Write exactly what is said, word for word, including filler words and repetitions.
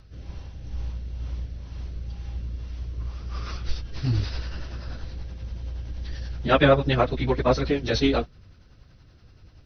यहाँ पे आप अपने हाथ को कीबोर्ड के पास रखें। जैसे ही आप